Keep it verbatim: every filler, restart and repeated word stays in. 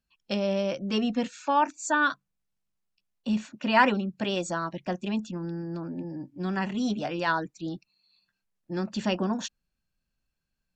eh, devi per forza e f- creare un'impresa, perché altrimenti non, non- non arrivi agli altri, non ti fai conoscere.